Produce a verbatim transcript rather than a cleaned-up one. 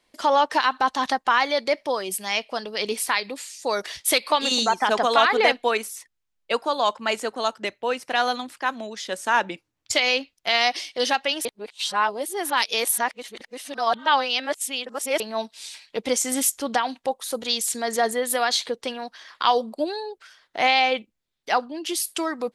Coloca a batata palha depois, né? Quando ele sai do forno. Você come com Isso, eu batata coloco palha? depois. Eu coloco, mas eu coloco depois pra ela não ficar murcha, sabe? Sei, é, eu já pensei, ah, esses lá, esse aqui, não, em M S I, você tem um, eu preciso estudar um pouco sobre isso, mas às vezes eu acho que eu tenho algum, é, algum distúrbio